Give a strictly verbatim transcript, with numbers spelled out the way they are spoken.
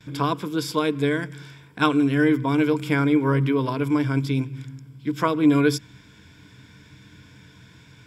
Top of the slide there, out in an area of Bonneville County where I do a lot of my hunting, you probably noticed